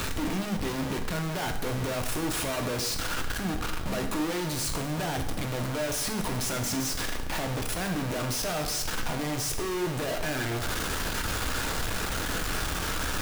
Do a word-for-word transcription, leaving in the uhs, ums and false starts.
leading the conduct of their forefathers who, by courageous conduct in adverse circumstances, had defended themselves against all their enemies.